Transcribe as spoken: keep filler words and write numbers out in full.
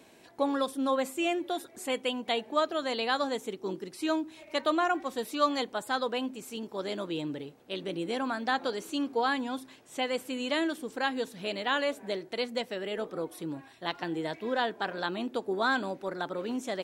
con los novecientos setenta y cuatro delegados de circunscripción que tomaron posesión el pasado veinticinco de noviembre. El venidero mandato de cinco años se decidirá en los sufragios generales del tres de febrero próximo. La candidatura al Parlamento cubano por la provincia de